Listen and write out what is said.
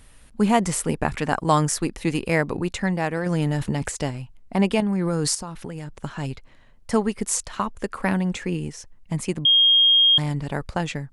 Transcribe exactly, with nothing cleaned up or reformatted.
We had to sleep after that long sweep through the air, but we turned out early enough next day, and again we rose softly up the height, till we could stop the crowning trees and see the land at our pleasure.